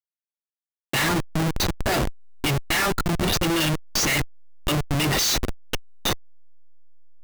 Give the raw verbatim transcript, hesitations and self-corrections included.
Now comes the moment said of ministry.